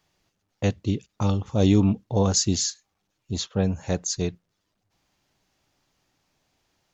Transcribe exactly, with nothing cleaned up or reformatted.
At the Al-Fayoum oasis, his friend had said.